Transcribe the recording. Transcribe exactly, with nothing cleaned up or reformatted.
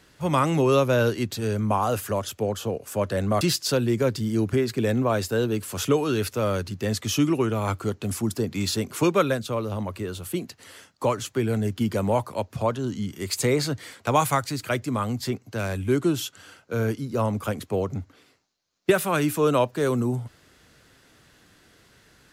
På mange måder været et meget flot sportsår for Danmark. Sidst så ligger de europæiske landeveje stadigvæk forslået, efter de danske cykelryttere har kørt dem fuldstændig i sænk. Fodboldlandsholdet har markeret sig fint. Golfspillerne gik amok og pottede i ekstase. Der var faktisk rigtig mange ting, der lykkedes øh, i og omkring sporten. Derfor har I fået en opgave nu.